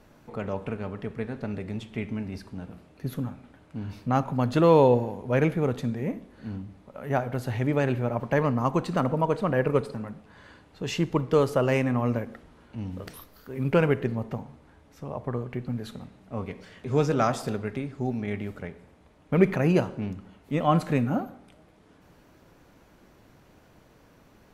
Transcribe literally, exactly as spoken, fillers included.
ఒక డాక్టర్ కాబట్టి ఎప్పుడైతే తన దగ్గర నుంచి ట్రీట్మెంట్ తీసుకున్నారు? తీసుకున్నాను. నాకు మధ్యలో వైరల్ ఫీవర్ వచ్చింది. Yeah it was a heavy viral fever. ఆ టైంలో నాకు వచ్చింది, అనుపమకు వచ్చింది, మా డైరెక్టర్కి వచ్చింది అనమాట. So she put the saline and all that. ఇంట్లోనే పెట్టింది మొత్తం. సో అప్పుడు ట్రీట్మెంట్ తీసుకున్నాను. Okay. Who was the last celebrity who made you cry? Maybe క్రైయా on స్క్రీనా?